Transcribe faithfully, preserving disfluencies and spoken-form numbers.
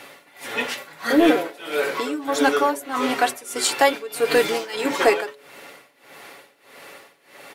Ну, ее можно классно, мне кажется, сочетать будет с вот той длинной юбкой,